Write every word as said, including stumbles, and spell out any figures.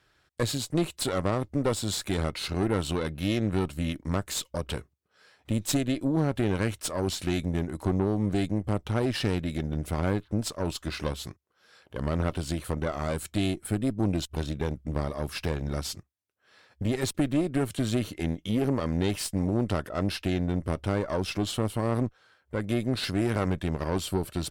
Es ist nicht zu erwarten, dass es Gerhard Schröder so ergehen wird wie Max Otte. Die C D U hat den rechtsauslegenden Ökonomen wegen parteischädigenden Verhaltens ausgeschlossen. Der Mann hatte sich von der AfD für die Bundespräsidentenwahl aufstellen lassen. Die S P D dürfte sich in ihrem am nächsten Montag anstehenden Parteiausschlussverfahren dagegen schwerer mit dem Rauswurf des